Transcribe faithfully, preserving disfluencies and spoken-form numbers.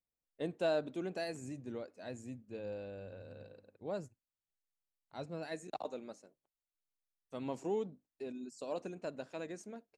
انت بتقول انت عايز تزيد دلوقتي، عايز تزيد آه، وزن، عايز مثلا عايز تزيد عضل مثلا. فالمفروض السعرات اللي انت هتدخلها جسمك